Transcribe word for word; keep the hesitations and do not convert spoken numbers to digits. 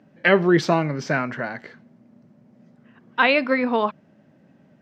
every song of the soundtrack. I agree wholeheartedly.